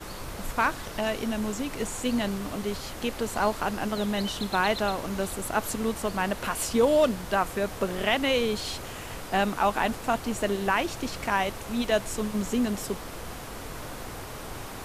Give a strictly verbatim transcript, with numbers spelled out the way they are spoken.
Fach äh, in der Musik ist Singen und ich gebe das auch an andere Menschen weiter und das ist absolut so meine Passion. Dafür brenne ich, ähm, auch einfach diese Leichtigkeit wieder zum Singen zu